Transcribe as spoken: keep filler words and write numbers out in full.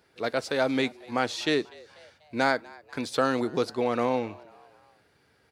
Like I say, I make my shit not concerned with what's going on